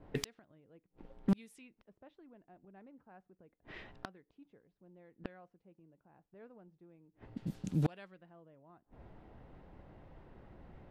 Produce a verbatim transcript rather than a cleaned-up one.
it differently. Like you see, especially when uh, when I'm in class with like other teachers, when they're they're also taking the class, they're the ones doing whatever the hell they want.